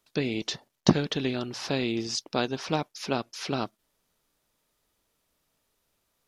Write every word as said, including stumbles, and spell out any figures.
Spade, totally unfazed by the flap, flap, flap.